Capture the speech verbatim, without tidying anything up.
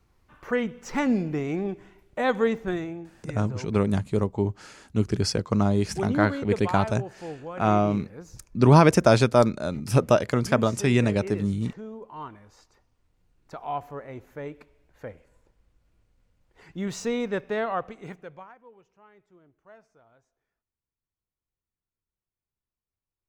Pretending už od nějakého roku, do kterého se jako na jejich stránkách vyklikáte. Um, druhá věc je ta, že ta, ta, ta ekonomická bilance je negativní.